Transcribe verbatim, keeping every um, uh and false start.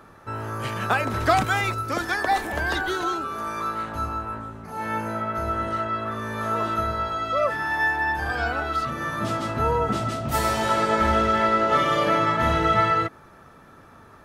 I'm coming to the rescue!